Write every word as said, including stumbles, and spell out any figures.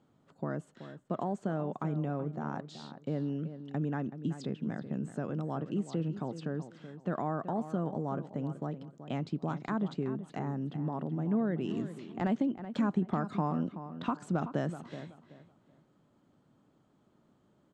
of course. But also, I know that in, I mean, I'm East Asian American, so in a lot of East Asian cultures, there are also a lot of things like anti-Black attitudes and model minorities. And I think Cathy Park Hong talks about this.